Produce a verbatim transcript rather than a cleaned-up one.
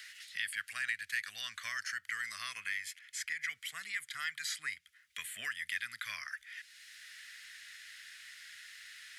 If you're planning to take a long car trip during the holidays, schedule plenty of time to sleep before you get in the car.